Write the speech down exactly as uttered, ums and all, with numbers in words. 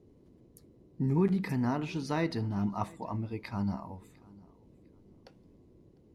Nur die kanadische Seite nahm Afroamerikaner auf.